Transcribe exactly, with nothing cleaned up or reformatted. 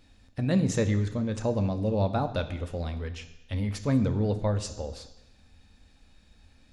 And then he said he was going to tell them a little about that beautiful language, and he explained the rule of participles.